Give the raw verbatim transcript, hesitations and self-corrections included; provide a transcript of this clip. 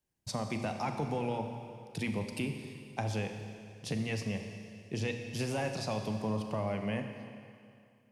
sa ma pýta, ako bolo tri bodky a že, že dnes nie. Že, že zajtra sa o tom porozprávajme